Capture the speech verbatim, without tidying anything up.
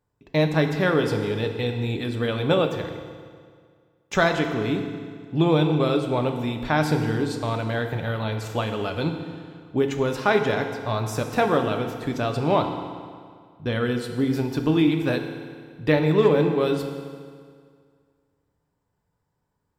anti-terrorism unit in the Israeli military. Tragically, Lewin was one of the passengers on American Airlines Flight eleven, which was hijacked on September eleventh, two thousand one. There is reason to believe that Danny Lewin was